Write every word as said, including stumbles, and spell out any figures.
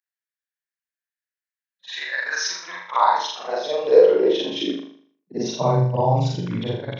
She aggressively tries to assume their relationship despite Tom's repeated attempts.